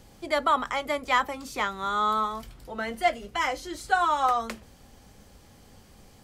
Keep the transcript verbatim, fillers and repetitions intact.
记得帮我们按赞加分享哦。我们这礼拜是送